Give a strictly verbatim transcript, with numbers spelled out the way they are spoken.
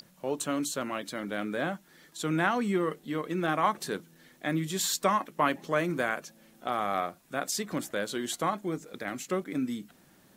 whole tone, semitone down there. So now you're you're in that octave, and you just start by playing that uh, that sequence there. So you start with a downstroke in the